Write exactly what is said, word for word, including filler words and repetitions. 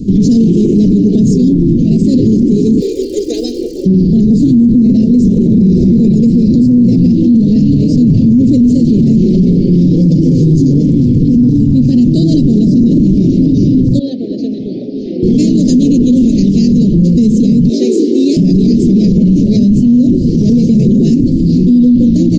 Tú sabes que la preocupación para hacer este, el trabajo con, con las personas más vulnerables, bueno, desde entonces de acá estamos logrando eso, estamos muy felices de estar y para toda la población del mundo, toda la población del mundo. Hay algo también que quiero recalcar de lo que usted decía, esto ya existía, había, se había, se había vencido y había que renovar, y lo importante